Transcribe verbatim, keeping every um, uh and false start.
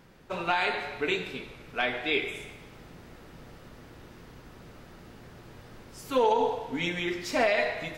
Light blinking like this. So we will check